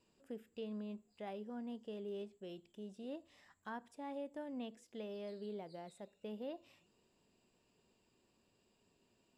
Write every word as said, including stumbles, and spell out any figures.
Fifteen minute dry होने के लिए वेट कीजिए। आप चाहे तो नेक्स्ट लेयर भी लगा सकते हैं।